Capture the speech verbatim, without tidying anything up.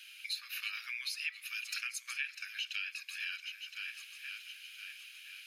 Das Verfahren muss ebenfalls transparenter gestaltet werden.